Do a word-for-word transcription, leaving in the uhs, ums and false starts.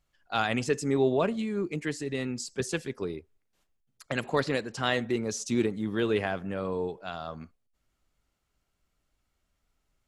Uh, and he said to me, well, what are you interested in specifically? And of course, you know, at the time being a student, you really have no, um,